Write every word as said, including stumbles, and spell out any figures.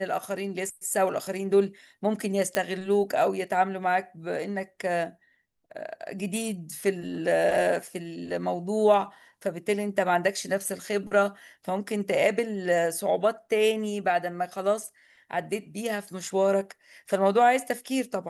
الآخرين لسه، والآخرين دول ممكن يستغلوك أو يتعاملوا معاك بإنك جديد في في الموضوع، فبالتالي انت ما عندكش نفس الخبرة، فممكن تقابل صعوبات تاني بعد ما خلاص عديت بيها في مشوارك. فالموضوع عايز تفكير طبعا.